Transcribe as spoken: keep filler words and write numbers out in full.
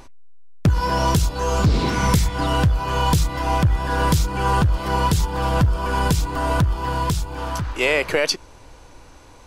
Yeah, crouch.